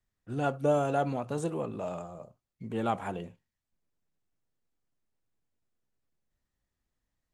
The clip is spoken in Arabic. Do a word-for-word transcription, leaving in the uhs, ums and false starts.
اللاعب ده لاعب معتزل ولا بيلعب حاليا؟